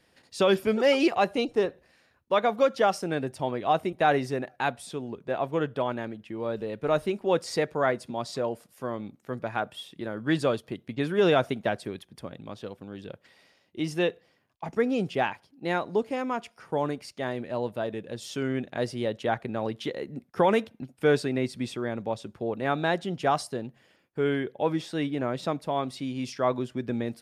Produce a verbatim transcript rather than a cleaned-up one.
So for me, I think that, like, I've got Justin and Atomic. I think that is an absolute, I've got a dynamic duo there. But I think what separates myself from, from perhaps, you know, Rizzo's pick, because really I think that's who it's between, myself and Rizzo, is that I bring in Jack. Now, look how much Chronic's game elevated as soon as he had Jack and Nully. J- Chronic, firstly, needs to be surrounded by support. Now, imagine Justin, who obviously, you know, sometimes he, he struggles with the mental